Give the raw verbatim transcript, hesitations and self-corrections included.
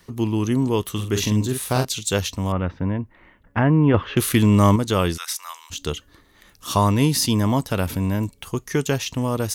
Bulurim və otuz beşinci Fəcr cəşnvarəsinin ən yaxşı filmnamə caizəsini almışdır. Xanə-i Sinema tərəfindən Tokyo cəşnvarəsi